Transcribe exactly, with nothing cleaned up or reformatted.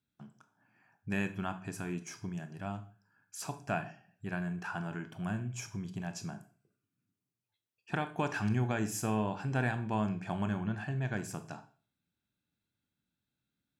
내 눈앞에서의 죽음이 아니라 석 달이라는 단어를 통한 죽음이긴 하지만 혈압과 당뇨가 있어 한 달에 한 번 병원에 오는 할매가 있었다.